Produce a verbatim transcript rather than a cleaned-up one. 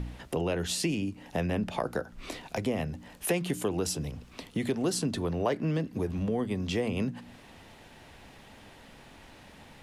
the letter C, and then Parker. Again, thank you for listening. You can listen to Enlightenment with Morgan Jane